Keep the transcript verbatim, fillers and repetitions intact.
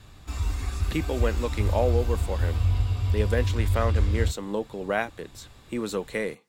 People went looking all over for him. They eventually found him near some local rapids. He was okay.